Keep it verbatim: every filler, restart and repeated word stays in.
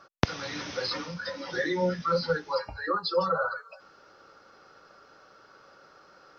Le dimos un plazo de cuarenta y ocho horas.